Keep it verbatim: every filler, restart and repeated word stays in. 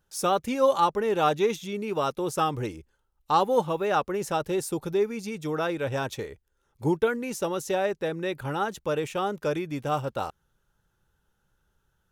સાથીઓ આપણે રાજેશજીની વાતો સાંભળી. આવો હવે આપણી સાથે સુખદેવીજી જોડાઈ રહ્યા છે. ઘૂંટણની સમસ્યાએ તેમને ઘણા જ પરેશાન કરી દીધા હતા.